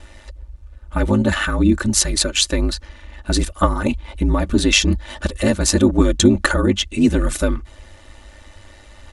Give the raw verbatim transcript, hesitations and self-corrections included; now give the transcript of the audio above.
I wonder how you can say such things, as if I, in my position, had ever said a word to encourage either of them.